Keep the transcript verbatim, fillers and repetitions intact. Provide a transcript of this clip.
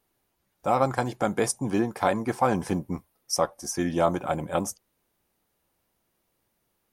Daran kann ich beim besten Willen keinen Gefallen finden, sagte Silja mit einem ernsten